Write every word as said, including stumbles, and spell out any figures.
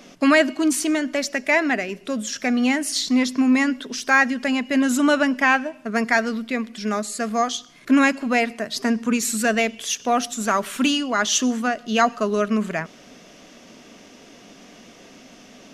Como é de conhecimento desta Câmara e de todos os caminhenses, neste momento o estádio tem apenas uma bancada, a bancada do tempo dos nossos avós, que não é coberta, estando por isso os adeptos expostos ao frio, à chuva e ao calor no verão.